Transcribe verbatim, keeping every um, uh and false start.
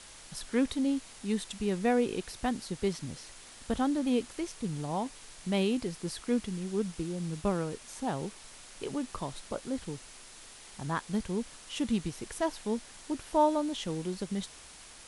Scrutiny used to be a very expensive business, but under the existing law, made as the scrutiny would be in the borough itself, it would cost but little, and that little, should he be successful, would fall on the shoulders of Mister